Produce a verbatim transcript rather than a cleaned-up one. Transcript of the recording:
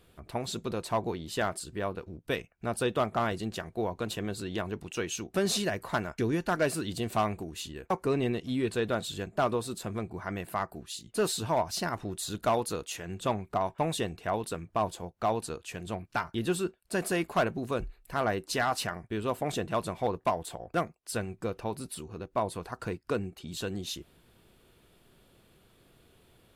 同时不得超过以下指标的五倍。那这一段刚才已经讲过啊，跟前面是一样，就不赘述。分析来看啊，九月大概是已经发完股息了，到隔年的一月这一段时间，大多是成分股还没发股息。这时候啊，夏普持高者权重高，风险调整报酬高者权重大，也就是在这一块的部分，它来加强，比如说风险调整后的报酬，让整个投资组合的报酬它可以更提升一些。